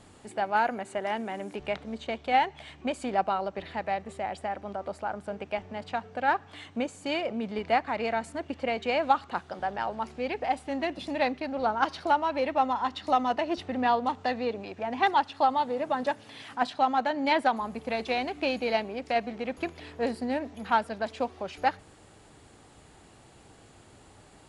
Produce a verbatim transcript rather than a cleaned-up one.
Bizdə var, məsələn, mənim diqqətimi çəkən Messi ilə bağlı bir xəbərdir, səhər-səhər bunda dostlarımızın diqqətinə çatdıraq. Messi millidə karyerasını bitirəcəyi vaxt haqqında məlumat verib. Əslində düşünürəm ki, Nurlan açıqlama verib, amma açıqlamada heç bir məlumat da verməyib. Yəni, həm açıqlama verib, ancaq açıqlamada nə zaman bitirəcəyini qeyd eləməyib və bildirib ki, özünü hazırda çox xoşbəxt